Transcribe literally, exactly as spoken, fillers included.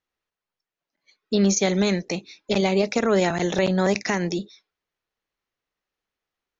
Inicialmente, el área que rodeaba el reino de Kandy